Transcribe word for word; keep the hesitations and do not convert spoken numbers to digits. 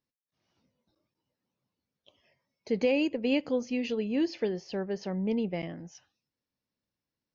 Today, the vehicles usually used for this service are minivans.